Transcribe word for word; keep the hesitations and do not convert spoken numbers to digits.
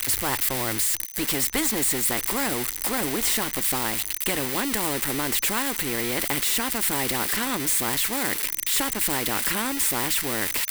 platforms. Because businesses that grow, grow with Shopify. Get a one dollar per month trial period at shopify dot com slash work. Shopify dot com slash work.